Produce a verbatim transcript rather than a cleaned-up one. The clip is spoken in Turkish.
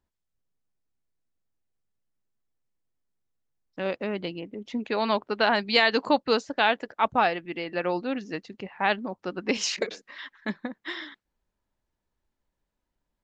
Ö- Öyle geliyor. Çünkü o noktada hani bir yerde kopuyorsak artık apayrı bireyler oluyoruz ya. Çünkü her noktada değişiyoruz.